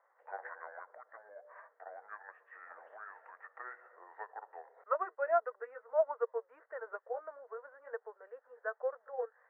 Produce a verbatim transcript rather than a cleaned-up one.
проведення в майбутньому правомірності виїзду дітей за кордон. Новий порядок дає змогу запобігти незаконному вивезенню неповнолітніх за кордон.